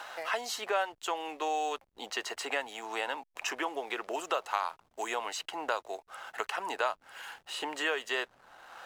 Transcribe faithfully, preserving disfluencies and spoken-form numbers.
네. 한 시간 정도 이제 재채기한 이후에는 주변 공기를 모두 다 다 오염을 시킨다고 이렇게 합니다. 심지어 이제